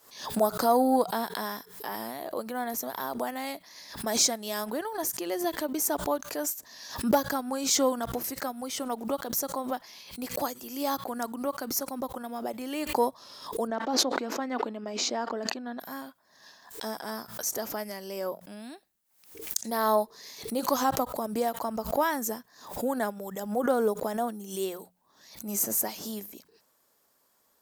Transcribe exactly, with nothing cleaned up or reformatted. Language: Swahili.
mwaka huu a a, a wengine wanasema ah bwana maisha ni yangu. Yaani unasikiliza kabisa podcast mpaka mwisho, unapofika mwisho unagundua kabisa kwamba ni kwa ajili yako, unagundua kabisa kwamba kuna mabadiliko unapaswa kuyafanya kwenye maisha yako, lakini una ah ah ah sitafanya leo. Mm? Now niko hapa kuambia kwamba kwanza huna muda, muda uliokuwa nao ni leo, ni sasa hivi.